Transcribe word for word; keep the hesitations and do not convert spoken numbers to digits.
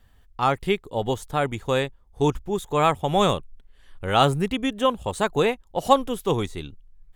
আৰ্থিক অৱস্থাৰ বিষয়ে সোধ-পোছ কৰাৰ সময়ত ৰাজনীতিবিদজন সঁচাকৈয়ে অসন্তুষ্ট হৈছিল।